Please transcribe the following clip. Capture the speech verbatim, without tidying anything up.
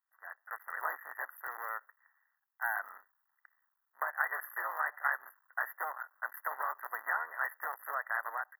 yeah, personal relationships through work. Um, but I just feel like I'm, I still, I'm still relatively young, and I still feel like I have a lot to